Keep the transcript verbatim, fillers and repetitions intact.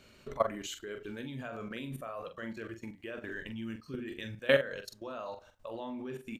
part of your script, and then you have a main file that brings everything together, and you include it in there as well, along with the